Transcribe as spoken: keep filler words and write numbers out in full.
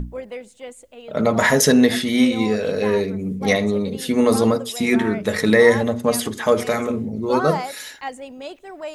where there's just a أنا بحس large إن في scale and that آه، reflects and يعني في means of منظمات the way كتير I داخلية هنا في mصر am بتحاول تعمل creating. الموضوع ده. But as they make their way